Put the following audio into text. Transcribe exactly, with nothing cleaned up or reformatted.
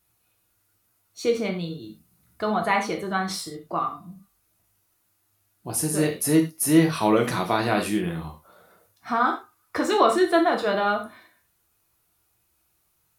谢谢你跟我在一起的这段时光。哇，这直接直接直接好人卡发下去了哦。哈，可是我是真的觉得，